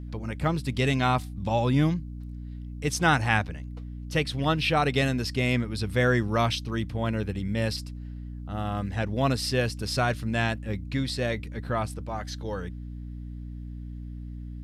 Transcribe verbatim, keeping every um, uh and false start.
But when it comes to getting off volume, it's not happening. Takes one shot again in this game. It was a very rushed three-pointer that he missed. Um, had one assist. Aside from that, a goose egg across the box score.